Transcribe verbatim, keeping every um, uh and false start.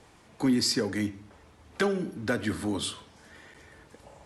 conheci alguém tão dadivoso.